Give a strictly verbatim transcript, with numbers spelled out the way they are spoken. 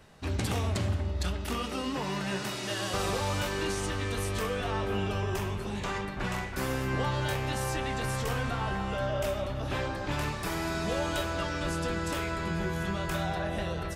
Top, top of the morning now. Won't let this city destroy our love. Won't let this city destroy my love. Won't let no mistake take the roof of my head.